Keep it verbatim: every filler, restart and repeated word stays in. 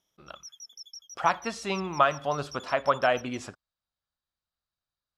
them. Practicing mindfulness with type one diabetes